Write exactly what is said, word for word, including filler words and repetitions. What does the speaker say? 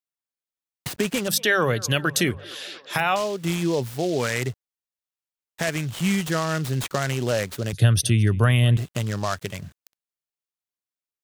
Speaking of steroids, number two, how do you avoid having huge arms and scrawny legs when it comes to your brand and your marketing?